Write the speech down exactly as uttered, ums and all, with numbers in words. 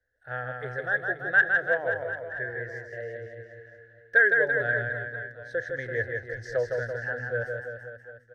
uh, is a man called Matt Navarro, who is a very well-known social media consultant and uh,